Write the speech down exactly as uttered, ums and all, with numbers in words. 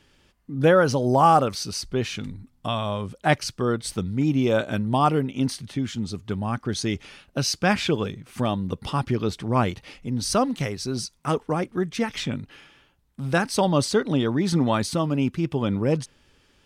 There is a lot of suspicion of experts, the media, and modern institutions of democracy, especially from the populist right, in some cases, outright rejection. That's almost certainly a reason why so many people in red